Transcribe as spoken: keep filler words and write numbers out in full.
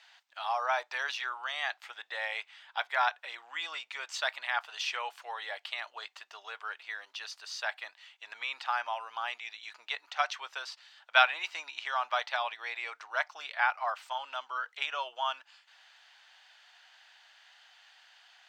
All right, there's your rant for the day. I've got a really good second half of the show for you. I can't wait to deliver it here in just a second. In the meantime, I'll remind you that you can get in touch with us about anything that you hear on Vitality Radio directly at our phone number, eight oh one